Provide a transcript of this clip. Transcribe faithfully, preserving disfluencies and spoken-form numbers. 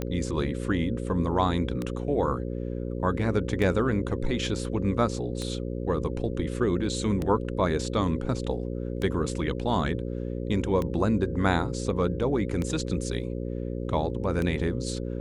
easily freed from the rind and core, are gathered together in capacious wooden vessels, where the pulpy fruit is soon worked by a stone pestle, vigorously applied, into a blended mass of a doughy consistency, called by the natives